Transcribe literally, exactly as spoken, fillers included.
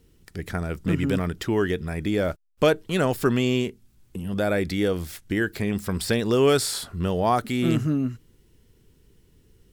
They kind of maybe mm-hmm. been on a tour, get an idea. But, you know, for me, you know, that idea of beer came from Saint Louis, Milwaukee. Mm-hmm.